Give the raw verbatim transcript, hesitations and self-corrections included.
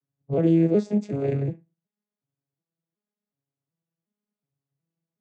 What are you listening to lately?